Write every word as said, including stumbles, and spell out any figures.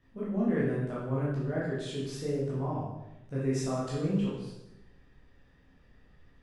What wonder then that one of the records should say of them all that they saw two angels?